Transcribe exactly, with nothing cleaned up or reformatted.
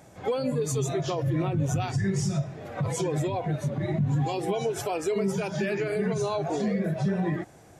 Quando esse hospital finalizar as suas obras, nós vamos fazer uma estratégia regional com ele.